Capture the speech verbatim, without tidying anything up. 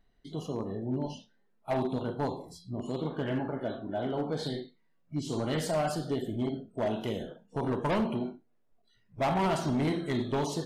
sobre unos autorreportes. Nosotros queremos recalcular la U P C y sobre esa base definir cuál queda. Por lo pronto, vamos a asumir el doce